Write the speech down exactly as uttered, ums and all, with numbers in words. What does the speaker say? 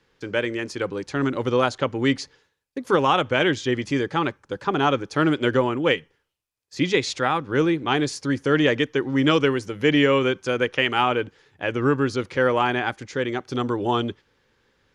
and betting the N C double A tournament over the last couple of weeks. I think for a lot of bettors, J V T, they're kind of they're coming out of the tournament and they're going, wait, C J Stroud, really? minus three thirty? I get that. We know there was the video that uh, that came out and uh, the rumors of Carolina after trading up to number one.